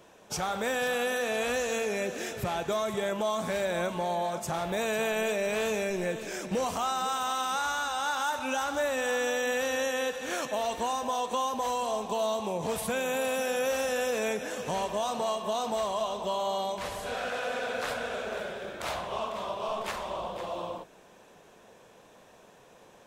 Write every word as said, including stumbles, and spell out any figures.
چمه فدای ماه ماتمه محرمه آقام آقام آقام حسین آقام آقام آقام